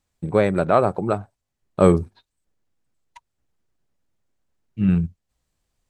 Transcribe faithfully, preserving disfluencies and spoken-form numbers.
của em là đó là cũng là. Ừ. Ừ.